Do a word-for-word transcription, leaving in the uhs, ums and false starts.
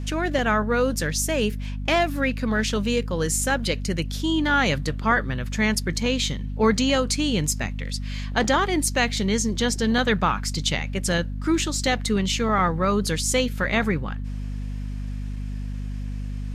ensure that our roads are safe, every commercial vehicle is subject to the keen eye of Department of Transportation, or D O T, inspectors. A D O T inspection isn't just another box to check. It's a crucial step to ensure our roads are safe for everyone.